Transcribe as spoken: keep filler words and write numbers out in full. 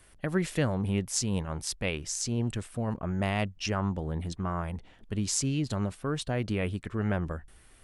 Every film he had seen on space seemed to form a mad jumble in his mind, but he seized on the first idea he could remember.